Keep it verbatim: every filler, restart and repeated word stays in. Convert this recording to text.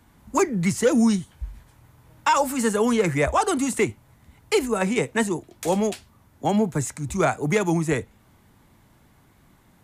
What did say we? Our officers are only here. Why don't you stay? If you are here, that's one more, one more persecute you. Obi abo who say.